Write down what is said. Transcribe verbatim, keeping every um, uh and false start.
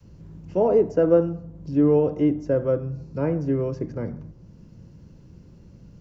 four eight seven zero eight seven nine zero six nine